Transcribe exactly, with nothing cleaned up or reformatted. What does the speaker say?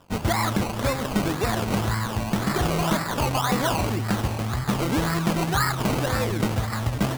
The dog goes to the well. Come on, come on, help me. Who's the dog today?